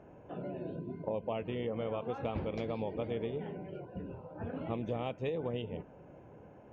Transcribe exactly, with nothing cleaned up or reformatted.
और पार्टी हमें वापस काम करने का मौका दे रही है। हम जहाँ थे वहीं हैं।